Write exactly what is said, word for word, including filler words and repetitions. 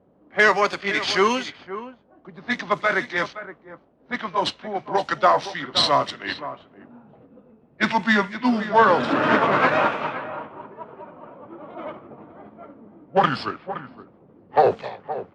A pair of orthopedic shoes? Could you think of a better gift? Think of those poor, broken-down feet of Sergeant Abrams. It'll be a new world for you. What do you think? What do you think? How about, how about?